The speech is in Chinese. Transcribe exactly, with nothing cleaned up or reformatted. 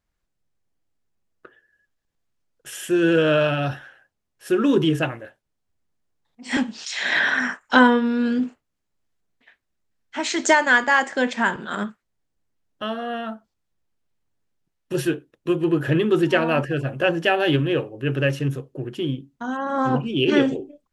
是是陆地上的。嗯，它是加拿大特产吗？啊，不是，不不不，肯定不是加拿大哦特产，但是加拿大有没有我就不太清楚，估计估计啊，也有。